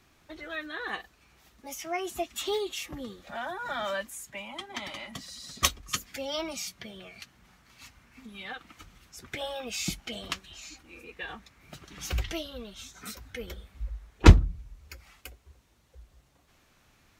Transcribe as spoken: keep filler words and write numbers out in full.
Where'd you learn that? Miss Raisa teach me. Oh, that's Spanish. Spanish, Spanish. Yep. Spanish, Spanish. There you go. Spanish, Spanish.